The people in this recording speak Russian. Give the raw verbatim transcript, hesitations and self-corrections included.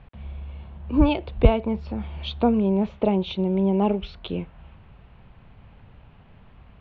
нет, пятница, что мне иностранщина меня на русские